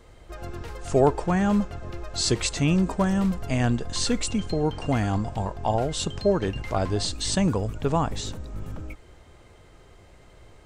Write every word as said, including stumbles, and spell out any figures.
four QAM, sixteen QAM, and sixty-four QAM are all supported by this single device.